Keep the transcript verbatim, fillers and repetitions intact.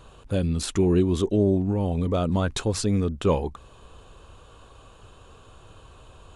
Then the story was all wrong about my tossing the dog.